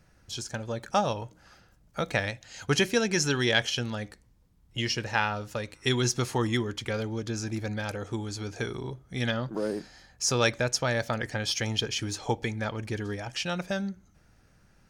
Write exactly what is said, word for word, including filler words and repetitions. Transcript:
It's just kind of like, oh, okay. Which I feel like is the reaction like you should have. Like, it was before you were together. What does it even matter who was with who, you know? Right. So like, that's why I found it kind of strange that she was hoping that would get a reaction out of him.